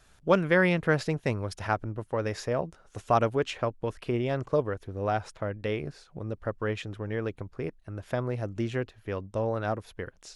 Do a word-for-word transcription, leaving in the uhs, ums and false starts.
One very interesting thing was to happen before they sailed, the thought of which helped both Katie and Clover through the last hard days, when the preparations were nearly complete and the family had leisure to feel dull and out of spirits.